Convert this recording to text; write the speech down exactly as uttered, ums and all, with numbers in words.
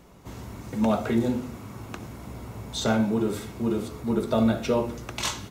In my opinion, Sam would have would have would have done that job.